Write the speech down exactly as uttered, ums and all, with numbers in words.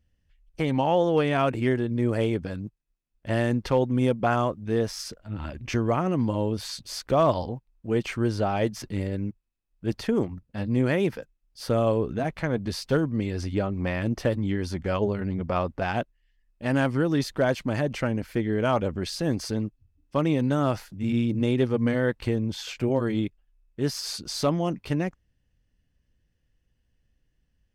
came all the way out here to New Haven and told me about this uh, Geronimo's skull, which resides in the tomb at New Haven. So that kind of disturbed me as a young man ten years ago, learning about that. And I've really scratched my head trying to figure it out ever since. And funny enough, the Native American story is somewhat connected